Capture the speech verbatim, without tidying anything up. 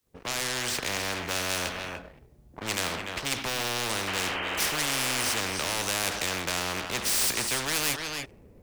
fires and uh, you know people and the trees and all that, and um, it's it's a really really